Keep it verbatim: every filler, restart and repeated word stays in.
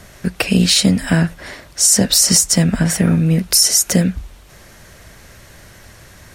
vocation of subsystem of the remote system.